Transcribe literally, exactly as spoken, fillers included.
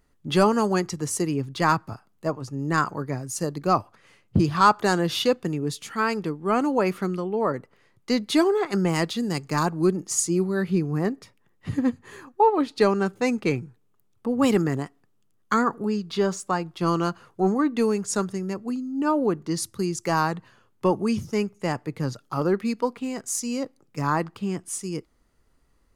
Jonah went to the city of Joppa. That was not where God said to go. He hopped on a ship and he was trying to run away from the Lord. Did Jonah imagine that God wouldn't see where he went? What was Jonah thinking? But wait a minute. Aren't we just like Jonah when we're doing something that we know would displease God, but we think that because other people can't see it, God can't see it?